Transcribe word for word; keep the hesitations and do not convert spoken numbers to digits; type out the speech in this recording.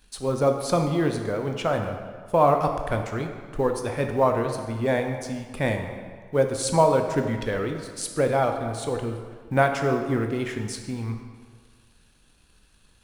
This was of some years ago in China, far up country, towards the headwaters of the Yangtze Kiang, where the smaller tributaries spread out in a sort of natural irrigation scheme.